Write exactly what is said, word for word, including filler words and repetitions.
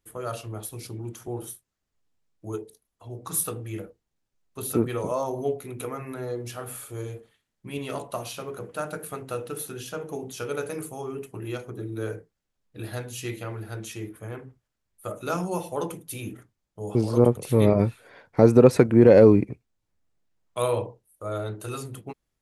فاي عشان ما يحصلش برود فورس. وهو قصة كبيرة، قصة كبيرة اه وممكن كمان آه، مش عارف آه، مين يقطع الشبكة بتاعتك، فانت تفصل الشبكة وتشغلها تاني، فهو يدخل ياخد ال- الهاند شيك، يعمل هاند شيك، فاهم؟ فلا هو حواراته كتير، هو حواراته بالظبط. كتير. هو عايز دراسة كبيرة قوي. اه فانت لازم تكون